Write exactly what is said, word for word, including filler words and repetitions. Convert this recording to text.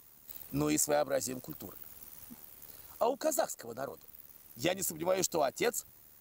но и своеобразием культуры. А у казахского народа, я не сомневаюсь, что отец